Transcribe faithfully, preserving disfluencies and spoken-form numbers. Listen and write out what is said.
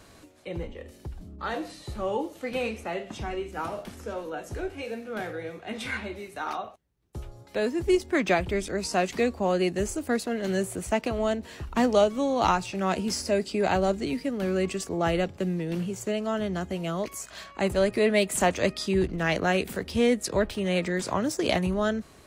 images. I'm so freaking excited to try these out, so let's go take them to my room and try these out. Both of these projectors are such good quality. This is the first one and this is the second one. I love the little astronaut. He's so cute. I love that you can literally just light up the moon he's sitting on and nothing else. I feel like it would make such a cute nightlight for kids or teenagers, honestly anyone.